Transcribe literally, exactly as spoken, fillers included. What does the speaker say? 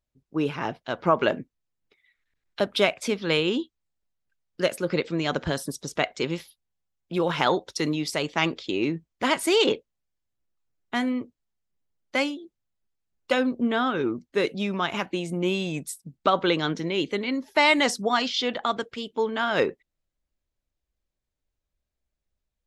we have a problem. Objectively, let's look at it from the other person's perspective. If you're helped and you say thank you, that's it. And they don't know that you might have these needs bubbling underneath. And in fairness, why should other people know?